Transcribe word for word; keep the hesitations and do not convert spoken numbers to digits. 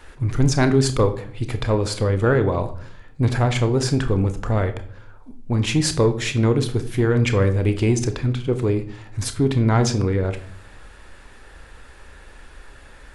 When Prince Andrew spoke, he could tell the story very well. Natasha listened to him with pride. When she spoke, she noticed with fear and joy that he gazed attentively and scrutinizingly at her.